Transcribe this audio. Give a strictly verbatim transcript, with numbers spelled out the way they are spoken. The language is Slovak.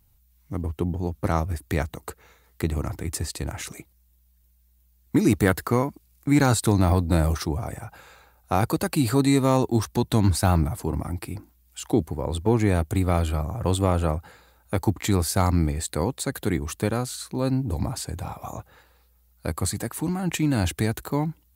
Lebo to bolo práve v piatok, keď ho na tej ceste našli. Milý Piatko vyrástol na hodného šuhája a ako taký chodieval už potom sám na furmanky. Skúpoval zbožia, privážal a rozvážal a kupčil sám miesto otca, ktorý už teraz len doma sedával. Ako si tak furmančí náš Piatko